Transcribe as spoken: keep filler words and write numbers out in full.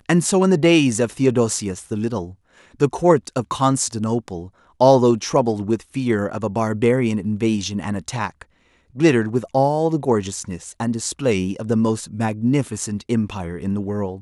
And so in the days of Theodosius the Little, the court of Constantinople, although troubled with fear of a barbarian invasion and attack, glittered with all the gorgeousness and display of the most magnificent empire in the world.